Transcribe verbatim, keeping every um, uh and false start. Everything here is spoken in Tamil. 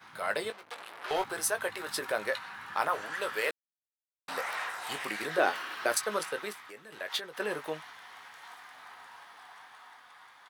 கடைய ஓ பெருசா கட்டி வச்சிருக்காங்க, ஆனா உள்ள வேலை இல்ல. இப்படி இருந்தா கஸ்டமர் சர்வீஸ் என்ன லட்சணத்துல இருக்கும்?